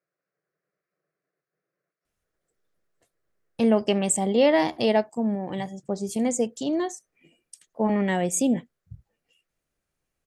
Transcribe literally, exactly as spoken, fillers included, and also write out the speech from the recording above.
En lo que me saliera era como en las exposiciones equinas con una vecina.